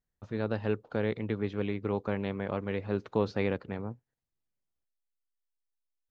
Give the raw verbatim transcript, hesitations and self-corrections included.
काफ़ी ज़्यादा हेल्प करे इंडिविजुअली ग्रो करने में और मेरे हेल्थ को सही रखने में।